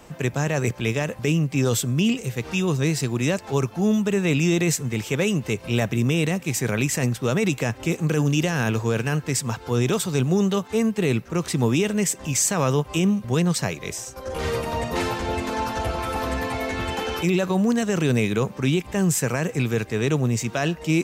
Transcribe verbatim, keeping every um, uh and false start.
prepara desplegar veintidós mil efectivos de seguridad por cumbre de líderes del G veinte, la primera que se realiza en Sudamérica, que reunirá a los gobernantes más poderosos del mundo entre el próximo viernes y sábado en Buenos Aires. En la comuna de Río Negro proyectan cerrar el vertedero municipal que